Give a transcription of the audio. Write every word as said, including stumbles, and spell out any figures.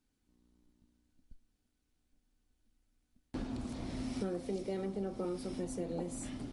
No, definitivamente no podemos ofrecerles